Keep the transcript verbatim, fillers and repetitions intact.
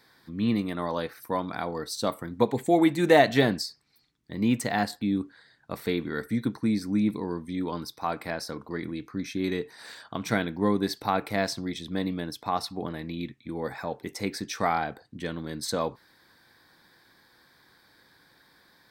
meaning in our life from our suffering. But before we do that, gents, I need to ask you a favor. If you could please leave a review on this podcast, I would greatly appreciate it. I'm trying to grow this podcast and reach as many men as possible, and I need your help. It takes a tribe, gentlemen. So